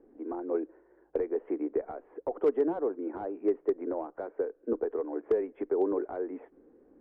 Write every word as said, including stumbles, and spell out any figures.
limanul regăsirii de azi. Octogenarul Mihai este din nou acasă, nu pe tronul țării, ci pe unul al